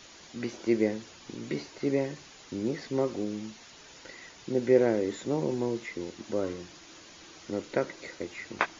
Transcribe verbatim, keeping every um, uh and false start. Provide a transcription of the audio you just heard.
Без тебя, без тебя не смогу. Набираю и снова молчу, баю, но так не хочу.